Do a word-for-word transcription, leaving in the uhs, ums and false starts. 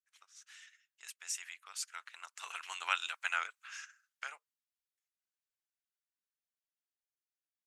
y específicos, creo que no todo el mundo vale la pena ver, pero